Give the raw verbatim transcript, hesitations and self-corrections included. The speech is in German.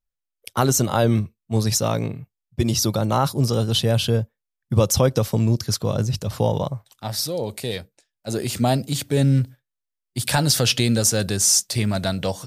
alles in allem muss ich sagen, bin ich sogar nach unserer Recherche überzeugter vom Nutri-Score, als ich davor war. Ach so, okay. Also ich meine, ich bin, ich kann es verstehen, dass er das Thema dann doch